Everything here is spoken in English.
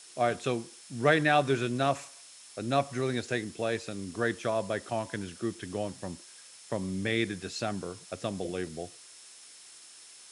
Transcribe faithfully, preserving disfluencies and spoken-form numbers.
All right, so right now there's enough enough drilling has taken place, and great job by Conk and his group to going from from May to December. That's unbelievable.